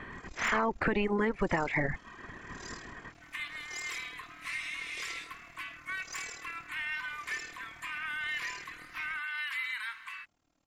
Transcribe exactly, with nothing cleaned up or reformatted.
How could he live without her?